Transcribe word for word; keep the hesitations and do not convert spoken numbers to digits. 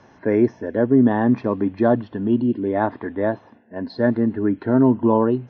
faith that every man shall be judged immediately after death, and sent into eternal glory,